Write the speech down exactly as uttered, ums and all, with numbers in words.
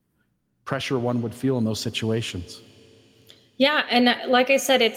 pressure one would feel in those situations. Yeah, and like I said, it's